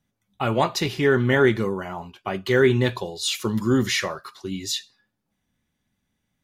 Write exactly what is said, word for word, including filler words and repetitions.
I want to hear Merry-Go-Round by Gary Nichols from Groove Shark, please.